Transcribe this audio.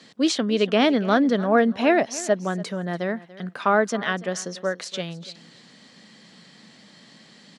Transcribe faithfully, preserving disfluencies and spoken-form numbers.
"We shall meet again in London or in Paris," said one to another, and cards and addresses were exchanged.